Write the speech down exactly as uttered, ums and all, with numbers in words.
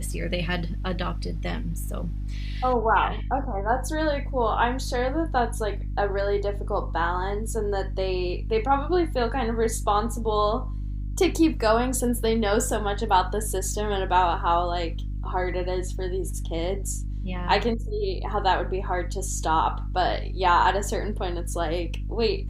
this year. They had adopted them. So. Oh, wow. Okay, that's really cool. I'm sure that that's like a really difficult balance, and that they they probably feel kind of responsible to keep going since they know so much about the system and about how like hard it is for these kids. Yeah. I can see how that would be hard to stop, but yeah, at a certain point it's like, wait,